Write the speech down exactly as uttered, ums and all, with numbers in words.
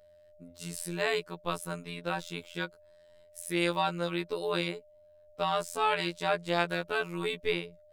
जिसलै इक पसंदीदा शिक्षक सेवानिवृत्त होए तां साढ़े चा जैदातर रोई पे।